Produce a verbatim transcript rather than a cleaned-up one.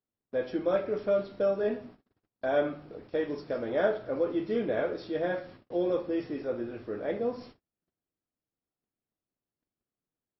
Now two microphones built in, um, cables coming out, and what you do now is you have all of these, these are the different angles.